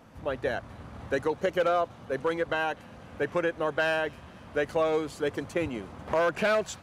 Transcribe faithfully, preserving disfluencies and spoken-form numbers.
my deck. They go pick it up, they bring it back, they put it in our bag, they close, they continue. Our accounts